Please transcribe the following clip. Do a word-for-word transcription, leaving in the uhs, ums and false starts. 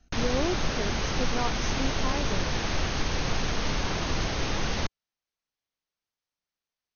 The old prince could not sleep either.